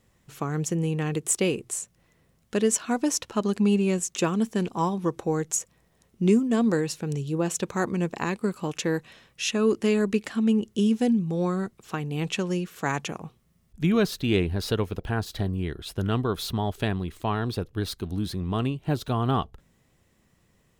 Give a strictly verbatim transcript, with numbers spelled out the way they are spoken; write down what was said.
farms in the United States. But as Harvest Public Media's Jonathan Ahl reports, new numbers from the U S Department of Agriculture show they are becoming even more financially fragile. The U S D A has said over the past ten years the number of small family farms at risk of losing money has gone up.